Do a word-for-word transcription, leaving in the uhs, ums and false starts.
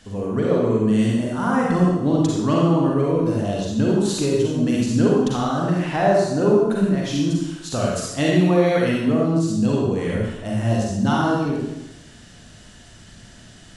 of a railroad man, and I don't want to run on a road that has no schedule, makes no time, has no connections, starts anywhere and runs nowhere, and has neither